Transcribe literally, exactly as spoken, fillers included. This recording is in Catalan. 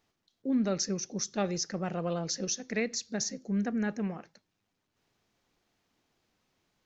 Un dels seus custodis que va revelar els seus secrets va ser condemnat a mort.